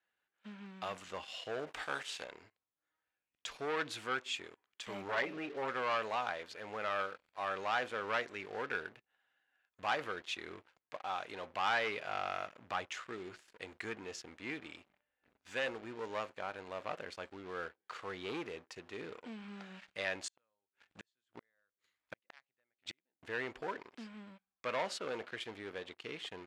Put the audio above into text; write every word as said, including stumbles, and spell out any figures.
mm-hmm. of the whole person towards virtue, to mm-hmm. rightly order our lives. And when our, our lives are rightly ordered by virtue, uh, you know, by uh, by truth and goodness and beauty, then we will love God and love others like we were created to do. Mm-hmm. And so this is where like, academic achievement is very important. Mm-hmm. But also in a Christian view of education,